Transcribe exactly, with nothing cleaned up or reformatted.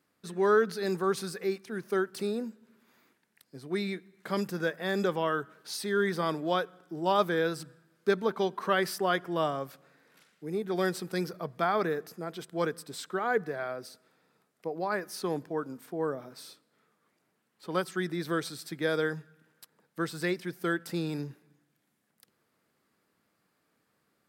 His words in verses eight through thirteen, as we come to the end of our series on what love is, biblical Christ-like love, we need to learn some things about it, not just what it's described as, but why it's so important for us. So let's read these verses together. Verses eight through thirteen.